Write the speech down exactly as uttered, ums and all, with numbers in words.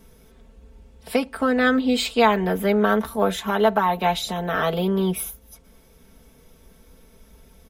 فکر کنم هیچکی اندازه من خوشحال برگشتن علی نیست.